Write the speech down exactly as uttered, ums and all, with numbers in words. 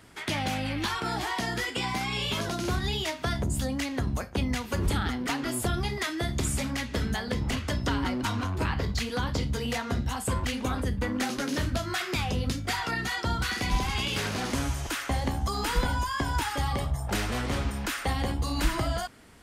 Game. I'm ahead of the game. I'm only ever slinging, I'm working overtime. Got the song and I'm the singer, the melody, the vibe. I'm a prodigy, logically I'm impossibly wanted. Then they'll remember my name. They'll remember my name. Ooh, that it, ooh.